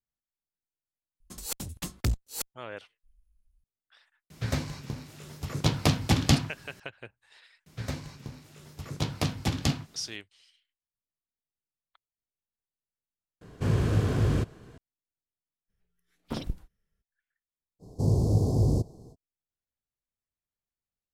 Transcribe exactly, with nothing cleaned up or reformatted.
A ver. Sí.